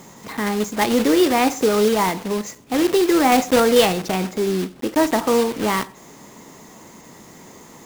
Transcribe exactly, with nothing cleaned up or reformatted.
times, but you do it very slowly ah those everything do very slowly and gently because the whole ya